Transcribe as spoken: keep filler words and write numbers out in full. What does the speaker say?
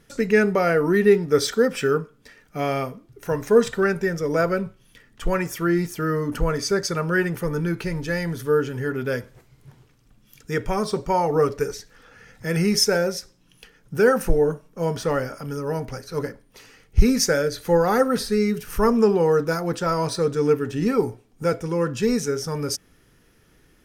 Let's begin by reading the scripture uh, from First Corinthians eleven, twenty-three through twenty-six, and I'm reading from the New King James Version here today. The Apostle Paul wrote this, and he says, therefore, oh, I'm sorry, I'm in the wrong place. Okay. He says, for I received from the Lord that which I also delivered to you, that the Lord Jesus on the